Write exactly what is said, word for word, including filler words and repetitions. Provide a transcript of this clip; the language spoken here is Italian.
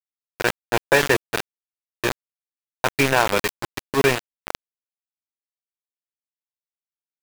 pelle abbinava le